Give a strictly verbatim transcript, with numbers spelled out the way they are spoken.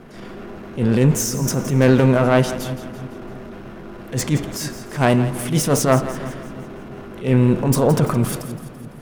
In Linz, uns hat die Meldung erreicht, es gibt kein Fließwasser in unserer Unterkunft.